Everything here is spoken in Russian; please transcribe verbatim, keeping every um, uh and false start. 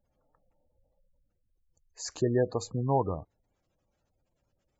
Скелет осьминога.